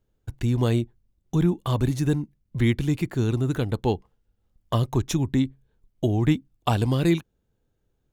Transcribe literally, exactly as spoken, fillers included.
കത്തിയുമായി ഒരു അപരിചിതൻ വീട്ടിലേക്ക് കേറുന്നത് കണ്ടപ്പോ ആ കൊച്ചുകുട്ടി ഓടി അലമാരയിൽ